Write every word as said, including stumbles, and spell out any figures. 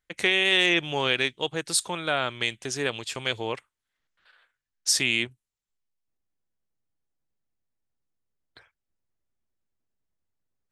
Que mover objetos con la mente sería mucho mejor. Sí,